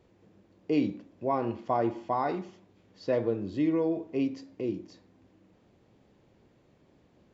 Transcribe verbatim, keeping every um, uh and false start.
eight one five five seven zero eight eight